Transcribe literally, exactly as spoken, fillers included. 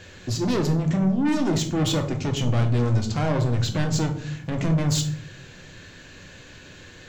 It is, and you can really spruce up the kitchen by doing this. Tile is inexpensive and can be